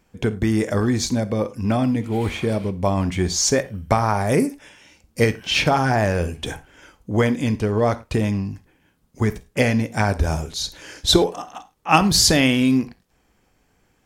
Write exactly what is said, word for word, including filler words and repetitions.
to be a reasonable, non-negotiable boundary set by a child when interacting with any adults. So I'm saying